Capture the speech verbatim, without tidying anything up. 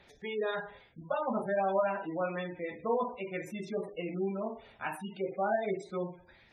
Respira. Vamos a hacer ahora igualmente dos ejercicios en uno, así que para esto